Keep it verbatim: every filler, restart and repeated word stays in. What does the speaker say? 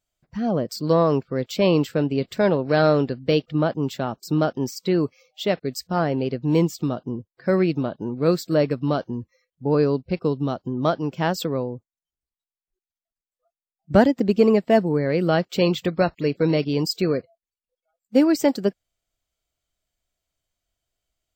Palates longed for a change from the eternal round of baked mutton chops, mutton stew, shepherd's pie made of minced mutton, curried mutton, roast leg of mutton, boiled pickled mutton, mutton casserole. But at the beginning of February, life changed abruptly for Maggie and Stuart. They were sent to the